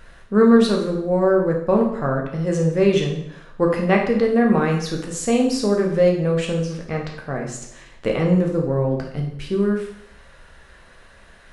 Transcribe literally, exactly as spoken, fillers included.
Rumors of the war with Bonaparte and his invasion were connected in their minds with the same sort of vague notions of Antichrist, the end of the world, and pure